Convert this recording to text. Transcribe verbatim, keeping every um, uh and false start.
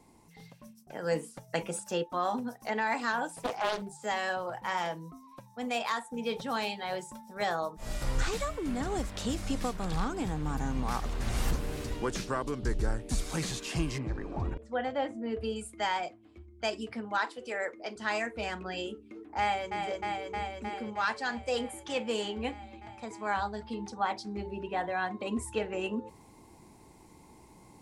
it was like a staple in our house. And so um, when they asked me to join, I was thrilled. I don't know if cave people belong in a modern world. What's your problem, big guy? This place is changing everyone. It's one of those movies that that you can watch with your entire family and, and, and, and you can watch on Thanksgiving because we're all looking to watch a movie together on Thanksgiving.